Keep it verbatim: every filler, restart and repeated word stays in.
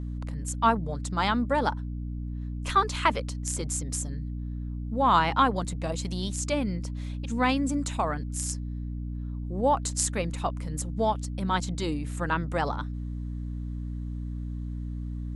I want my umbrella. Can't have it, said Simpson. Why, I want to go to the East End. It rains in torrents. What, screamed Hopkins, what am I to do for an umbrella?